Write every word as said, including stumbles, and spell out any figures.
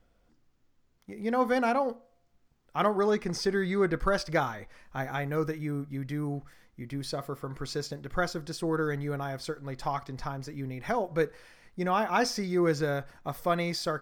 You know, Vin, I don't, I don't really consider you a depressed guy. I, I know that you, you do, you do suffer from persistent depressive disorder, and you and I have certainly talked in times that you need help, but you know, I, I see you as a, a funny, sarcastic,